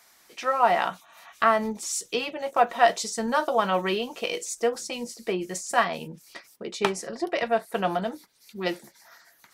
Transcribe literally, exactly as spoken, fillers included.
drier. And even if I purchase another one or re-ink it, it still seems to be the same, which is a little bit of a phenomenon with